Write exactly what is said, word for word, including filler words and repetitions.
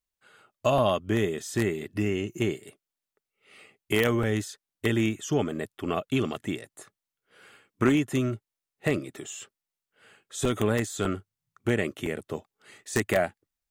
A, B, C, D, E. Airways eli suomennettuna ilmatiet. Breathing, hengitys. Circulation, verenkierto sekä